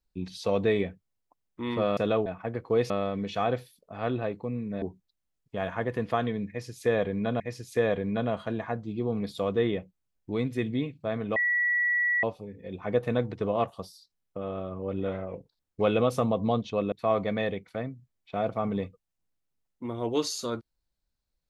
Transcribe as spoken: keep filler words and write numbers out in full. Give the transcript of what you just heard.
السعودية، امم فلو حاجة كويسة مش عارف هل هيكون يعني حاجة تنفعني من حيث السعر، ان انا حيث السعر ان انا اخلي حد يجيبه من السعودية وينزل بيه، فاهم اللي هو في- الحاجات هناك بتبقى ارخص، ف... ولا ولا مثلا ما اضمنش ولا ادفعه جمارك، فاهم؟ مش عارف اعمل ايه. ما هو بص،